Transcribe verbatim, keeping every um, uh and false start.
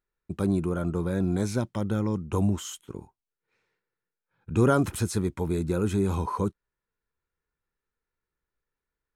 Paní Durandové nezapadalo do mustru. Durand přece vypověděl, že jeho choť